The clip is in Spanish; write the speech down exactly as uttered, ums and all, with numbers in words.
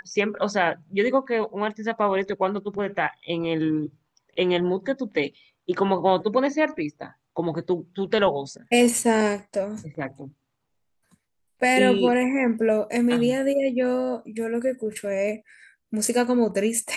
siempre, o sea, yo digo que un artista favorito es cuando tú puedes estar en el, en el mood que tú estés y como cuando tú pones ese artista, como que tú, tú te lo gozas. Exacto. Exacto. Pero, por Y, ejemplo, en mi ajá, día a día yo, yo lo que escucho es música como triste.